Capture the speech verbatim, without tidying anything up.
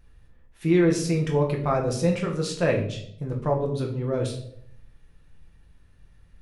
Fear is seen to occupy the center of the stage in the problems of neurosis.